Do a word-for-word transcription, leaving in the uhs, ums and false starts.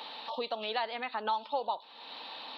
คุยตรงนี้ได้ไหมคะน้องโทรบอก